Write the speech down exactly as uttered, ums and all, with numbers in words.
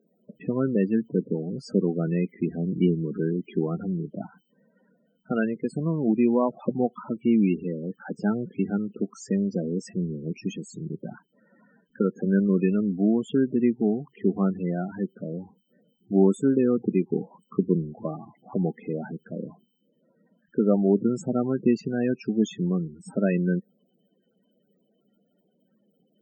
평을 맺을 때도 서로 간에 귀한 예물을 교환합니다. 하나님께서는 우리와 화목하기 위해 가장 귀한 독생자의 생명을 주셨습니다. 그렇다면 우리는 무엇을 드리고 교환해야 할까요? 무엇을 내어드리고 그분과 화목해야 할까요? 그가 모든 사람을 대신하여 죽으심은 살아있는